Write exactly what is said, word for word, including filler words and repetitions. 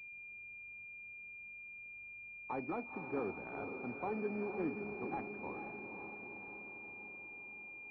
I'd like to go there and find a new agent to act for it.